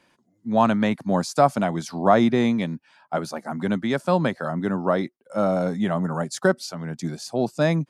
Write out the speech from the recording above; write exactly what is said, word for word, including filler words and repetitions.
want to make more stuff. And I was writing, and I was like, I'm going to be a filmmaker. I'm going to write, uh, you know, I'm going to write scripts. I'm going to do this whole thing.